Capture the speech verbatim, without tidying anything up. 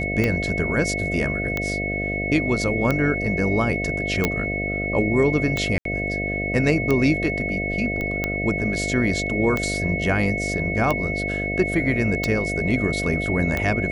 been to the rest of the emigrants. It was a wonder and delight to the children, a world of enchantment, and they believed it to be peopled with the mysterious dwarfs and giants and goblins that figured in the tales the Negro slaves were in the habit of